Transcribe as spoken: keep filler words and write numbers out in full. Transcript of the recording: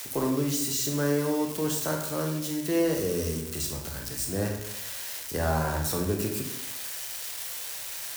心無理してしまえようとした感じで、えー、行ってしまった感じですね。いやー、それで結局